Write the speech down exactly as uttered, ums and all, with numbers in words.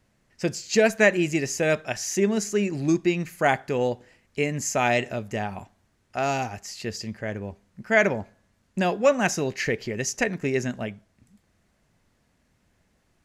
So it's just that easy to set up a seamlessly looping fractal inside of D A O. Ah, it's just incredible. Incredible. Now, one last little trick here. This technically isn't like